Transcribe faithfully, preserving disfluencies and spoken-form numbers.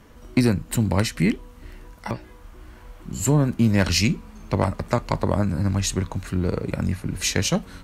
إذا zum Beispiel Sonnenenergie، طبعا الطاقة طبعا أنا ما يشتبه لكم في يعني في الشاشة